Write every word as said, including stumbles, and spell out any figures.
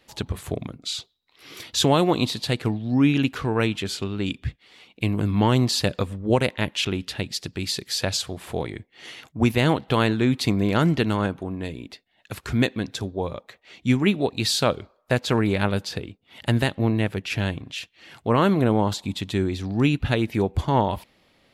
to performance. So I want you to take a really courageous leap in the mindset of what it actually takes to be successful for you, without diluting the undeniable need of commitment to work. You reap what you sow. That's a reality, and that will never change. What I'm going to ask you to do is repave your path